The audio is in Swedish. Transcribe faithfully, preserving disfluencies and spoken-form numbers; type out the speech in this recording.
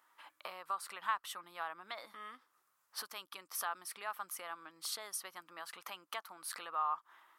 eh, vad skulle den här personen göra med mig? Mm. Så tänker jag inte så här, men skulle jag fantisera om en tjej så vet jag inte om jag skulle tänka att hon skulle vara